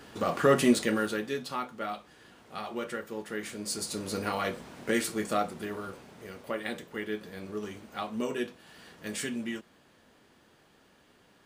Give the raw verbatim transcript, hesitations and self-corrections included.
About protein skimmers, I did talk about uh, wet-dry filtration systems and how I basically thought that they were you know, quite antiquated and really outmoded and shouldn't be